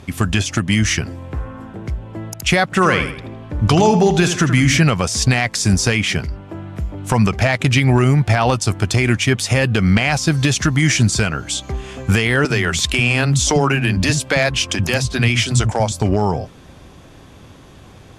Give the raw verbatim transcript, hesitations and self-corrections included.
for distribution. Chapter eight. Global distribution of a snack sensation. From the packaging room, pallets of potato chips head to massive distribution centers. There, they are scanned, sorted, and dispatched to destinations across the world.